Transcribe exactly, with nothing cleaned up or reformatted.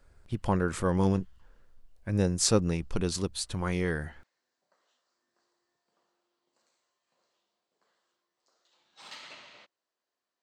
He pondered for a moment, and then suddenly put his lips to my ear.